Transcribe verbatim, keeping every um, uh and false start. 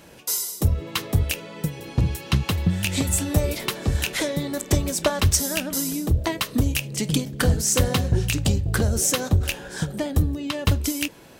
It's late and I think it's about time for you and me to get closer, to get closer than we ever did.